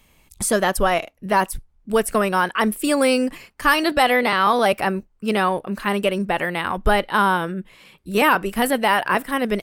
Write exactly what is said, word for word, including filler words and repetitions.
So that's why that's what's going on. I'm feeling kind of better now. Like I'm, you know, I'm kind of getting better now. But um, yeah, because of that, I've kind of been